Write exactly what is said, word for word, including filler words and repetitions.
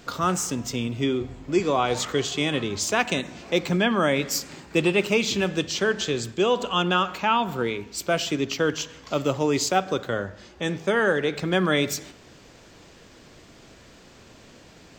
Constantine, who legalized Christianity. Second, it commemorates the dedication of the churches built on Mount Calvary, especially the Church of the Holy Sepulchre. And third, it commemorates